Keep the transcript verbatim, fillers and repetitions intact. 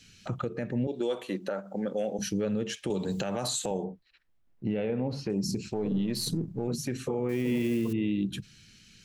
Porque o tempo mudou aqui, tá? Choveu a noite toda e tava sol. E aí eu não sei se foi isso ou se foi tipo,